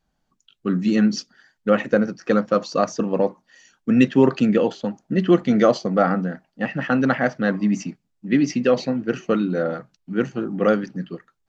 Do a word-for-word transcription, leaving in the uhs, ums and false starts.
والفي امز اللي هو الحته اللي انت بتتكلم فيها في على السيرفرات، والنتوركينج اصلا النتوركينج اصلا بقى عندنا، يعني احنا عندنا حاجه اسمها الفي بي سي. الفي بي سي دي اصلا فيرتشوال فيرتشوال برايفت نتورك.